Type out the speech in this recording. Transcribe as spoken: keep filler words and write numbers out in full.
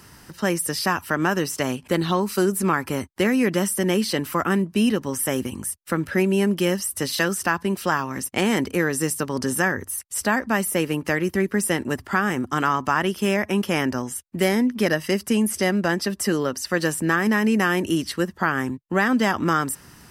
place to shop for Mother's Day than Whole Foods Market. They're your destination for unbeatable savings, from premium gifts to show-stopping flowers and irresistible desserts. Start by saving thirty-three percent with Prime on all body care and candles. Then get a fifteen stem bunch of tulips for just nine ninety-nine each with Prime. Round out Mom's